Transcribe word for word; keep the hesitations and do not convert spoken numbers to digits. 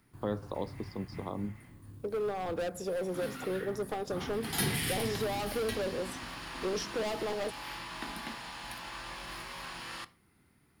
teuerste Ausrüstung zu haben. Genau, und der hat sich auch so selbst trainiert und so fand ich dann schon, dass ich so, okay, vielleicht ist im Sport noch was